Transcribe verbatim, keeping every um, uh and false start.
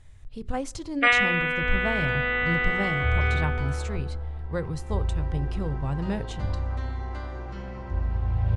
He placed it in the chamber of the purveyor, and the purveyor propped it up in the street, where it was thought to have been killed by the merchant.